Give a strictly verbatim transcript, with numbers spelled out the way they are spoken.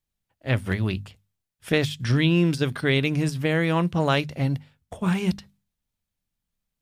every week. Fish dreams of creating his very own polite and quiet